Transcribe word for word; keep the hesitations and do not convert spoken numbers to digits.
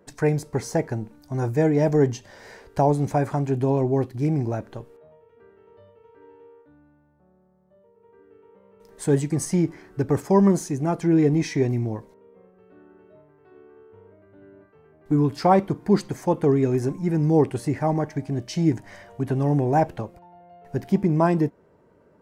frames per second on a very average one thousand five hundred dollar worth gaming laptop. So as you can see, the performance is not really an issue anymore. We will try to push the photorealism even more to see how much we can achieve with a normal laptop. But keep in mind that